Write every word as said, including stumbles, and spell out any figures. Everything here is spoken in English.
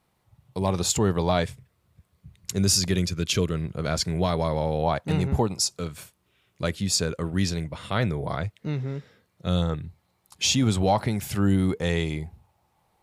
a lot of the story of her life. And this is getting to the children of asking why, why, why, why, why, and mm-hmm. the importance of, like you said, a reasoning behind the why. Mm-hmm. Um, she was walking through a